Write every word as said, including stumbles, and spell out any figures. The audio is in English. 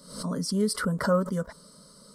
is used to encode the